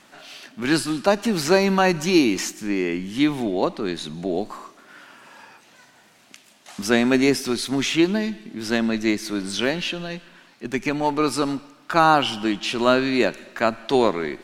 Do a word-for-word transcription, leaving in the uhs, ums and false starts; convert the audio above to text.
В результате взаимодействия его, то есть Бог, взаимодействует с мужчиной, взаимодействует с женщиной, и таким образом каждый человек, который